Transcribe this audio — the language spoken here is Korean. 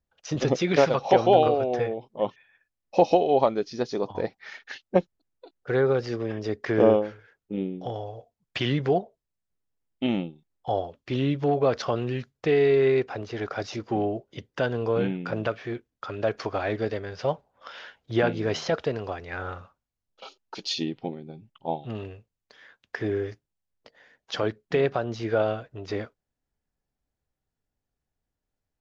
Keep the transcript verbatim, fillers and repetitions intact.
진짜 찍을 그래서 수밖에 없는 것 같아. 호호, 어, 호호 하는데 진짜 어. 찍었대. 그래가지고 이제 그, 어, 음, 어, 빌보? 음, 어, 빌보가 전대 반지를 음, 가지고 있다는 걸 음, 간달프, 간달프가 알게 되면서 이야기가 음, 시작되는 거 아니야. 그치, 보면은, 어, 음, 그 절대 음, 반지가 이제